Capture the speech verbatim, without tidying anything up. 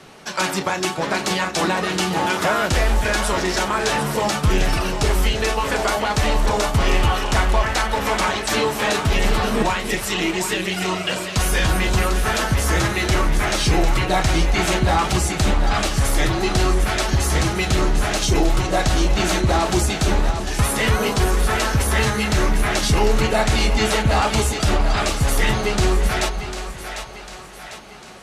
Antipanique, contact, il y a qu'on l'a des millions. Quand t'aimes, t'aimes, sont déjà mal informés. Confinement, fait pas quoi plus compris. D'accord, d'accord, from Haïti au Felkin. Wine, sexy lady, c'est mignon. C'est mignon, c'est mignon. Show me that it is in the pussy. C'est mignon, c'est mignon. Show me that it is in the pussy. C'est mignon, c'est mignon. Show me that it is in the pussy. C'est mignon.